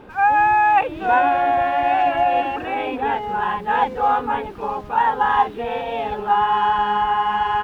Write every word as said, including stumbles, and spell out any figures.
Ой, принесла, на домоньку положила.